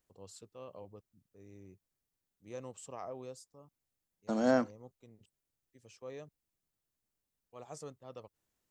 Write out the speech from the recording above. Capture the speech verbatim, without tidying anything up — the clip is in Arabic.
متوسطة او بت... بي- بينمو بسرعة قوي يا اسطى. تمام. يعني ممكن خفيفة شوية، وعلى حسب انت هدفك.